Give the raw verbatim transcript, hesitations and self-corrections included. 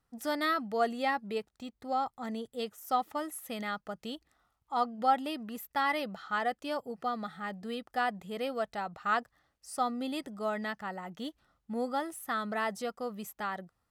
जना बलिया व्यक्तित्व अनि एक सफल सेनापति, अकबरले बिस्तारै भारतीय उपमहाद्वीपका धेरैवटा भाग सम्मिलित गर्नाका लागि मुगल साम्राज्यको विस्तार